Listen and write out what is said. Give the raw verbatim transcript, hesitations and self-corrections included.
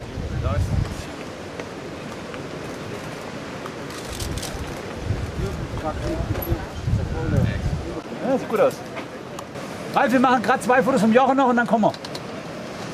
Ja, sieht gut aus. Ralf, wir machen gerade zwei Fotos vom Jochen noch und dann kommen wir.